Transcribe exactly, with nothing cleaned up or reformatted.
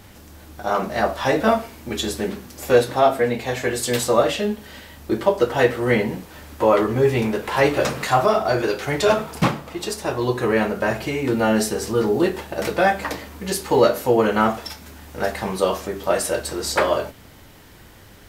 um, our paper, which is the first part for any cash register installation. We pop the paper in by removing the paper cover over the printer. If you just have a look around the back here, you'll notice there's a little lip at the back. We just pull that forward and up, and that comes off. We place that to the side.